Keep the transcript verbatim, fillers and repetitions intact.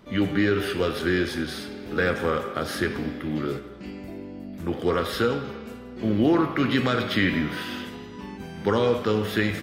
E o berço às vezes leva à sepultura. No coração, um horto de martírios. Brotam sem